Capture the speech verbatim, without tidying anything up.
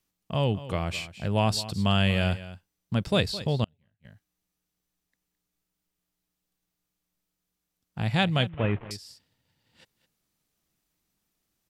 Oh, gosh, I lost my, uh, my place. Hold on here. I had my place.